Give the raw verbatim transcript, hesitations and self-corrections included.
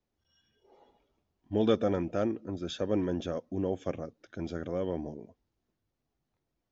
Molt de tant en tant ens deixaven menjar un ou ferrat, que ens agradava molt.